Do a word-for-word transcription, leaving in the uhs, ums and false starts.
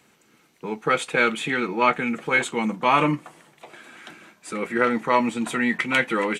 Little press tabs here that lock it into place go on the bottom. So if you're having problems inserting your connector, always